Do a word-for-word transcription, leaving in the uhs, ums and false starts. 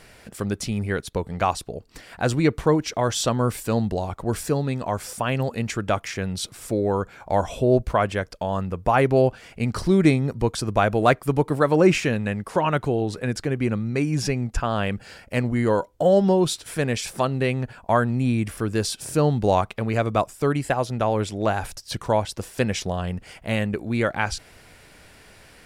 from the team here at Spoken Gospel. As we approach our summer film block, we're filming our final introductions for our whole project on the Bible, including books of the Bible like the book of Revelation and Chronicles, and it's going to be an amazing time, and we are almost finished funding our need for this film block, and we have about thirty thousand dollars left to cross the finish line, and we are asking